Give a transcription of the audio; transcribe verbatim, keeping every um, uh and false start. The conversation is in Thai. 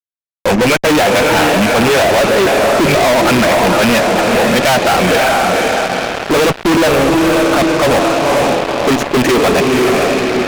ผมก็ไม่ได้อยากจะถามคนที่แบบว่าคุณเอาอันไหนของเขาเนี่ยผมไม่กล้าถามเลยแล้วก็พูดเรื่องครับเขาบอกคุณคุณถือก่อนเลย